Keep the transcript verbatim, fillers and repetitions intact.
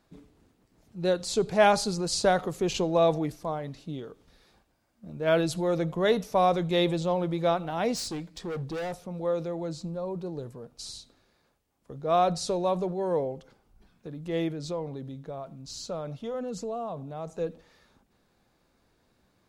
that surpasses the sacrificial love we find here. And that is where the great Father gave His only begotten Isaac to a death from where there was no deliverance. For God so loved the world that He gave His only begotten Son. Here in His love, not that